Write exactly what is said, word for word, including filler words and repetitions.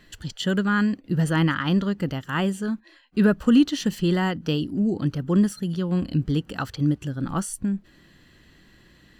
spricht Schirdewan über seine Eindrücke der Reise, über politische Fehler der E U und der Bundesregierung im Blick auf den Mittleren Osten,